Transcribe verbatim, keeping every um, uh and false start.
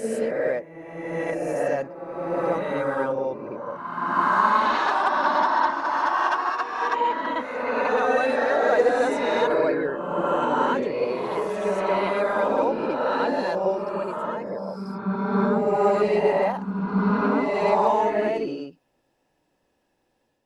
secret and said, don't hang around old people. Well, when you realize it doesn't matter what your logic age is, just don't hang around old people. I've met old twenty-five-year-olds who bore me to death. They've already